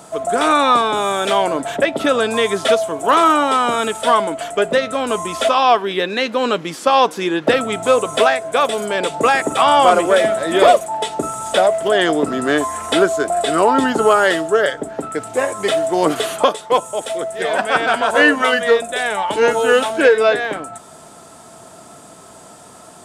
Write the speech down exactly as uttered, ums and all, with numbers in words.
A gun on them. They killing niggas just for running from them. But they gonna be sorry and they gonna be salty. The day we build a black government, a black army. By the way, hey, yo, stop playing with me, man. Listen, and the only reason why I ain't rap, cause that nigga going to fuck off with y'all. Yeah, man, I'ma hold really my man down. I'ma hold my man like, down.